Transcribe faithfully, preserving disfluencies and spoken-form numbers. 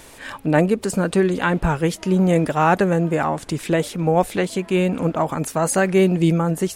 Und dann gibt es natürlich ein paar Richtlinien, gerade wenn wir auf die Fläche, Moorfläche gehen und auch ans Wasser gehen, wie man sich